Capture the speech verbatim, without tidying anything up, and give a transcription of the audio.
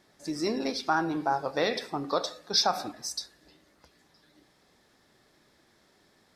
Die sinnlich wahrnehmbare Welt von Gott geschaffen ist.